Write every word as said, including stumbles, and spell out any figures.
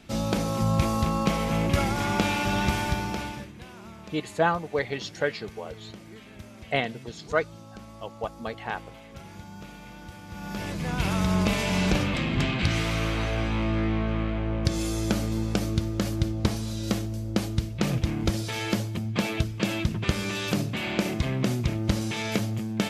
He had found where his treasure was, and was frightened of what might happen.